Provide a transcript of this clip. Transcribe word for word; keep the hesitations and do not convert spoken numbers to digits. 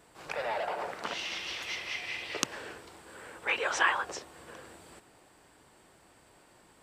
Shh. Radio silence.